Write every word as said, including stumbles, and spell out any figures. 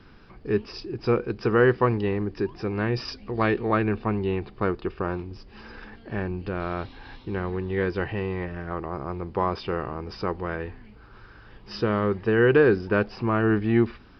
It's it's a it's a very fun game. It's it's a nice light light and fun game to play with your friends, and uh, you know, when you guys are hanging out on, on the bus or on the subway. So there it is. That's my review